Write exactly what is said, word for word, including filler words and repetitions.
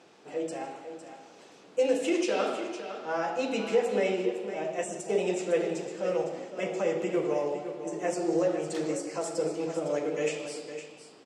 In the future, uh, E B P F may, uh, as it's getting integrated into the kernel, may play a bigger role as it will let me do these custom in-kernel aggregations.